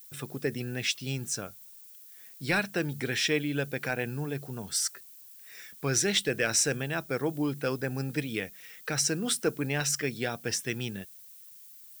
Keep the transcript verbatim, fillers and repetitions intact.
făcute din neștiință. Iartă-mi greșelile pe care nu le cunosc. Păzește de asemenea pe robul tău de mândrie, ca să nu stăpânească ea peste mine.